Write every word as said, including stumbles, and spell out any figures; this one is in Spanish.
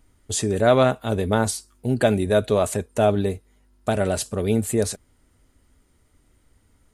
consideraba además un candidato aceptable para las provincias